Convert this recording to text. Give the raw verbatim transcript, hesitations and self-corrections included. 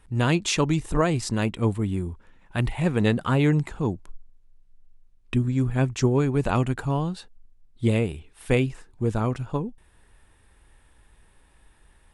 Night shall be thrice night over you, and heaven an iron cope. Do you have joy without a cause? Yea, faith without a hope?